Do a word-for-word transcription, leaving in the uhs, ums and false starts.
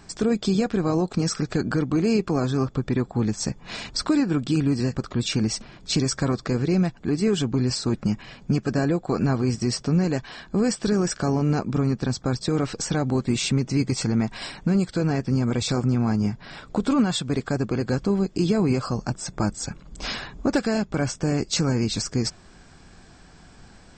С тройки я приволок несколько горбылей и положил их поперек улицы. Вскоре другие люди подключились. Через короткое время людей уже были сотни. Неподалеку, на выезде из туннеля, выстроилась колонна бронетранспортеров с работающими двигателями, но никто на это не обращал внимания. К утру наши баррикады были готовы, и я уехал отсыпаться. Вот такая простая человеческая история.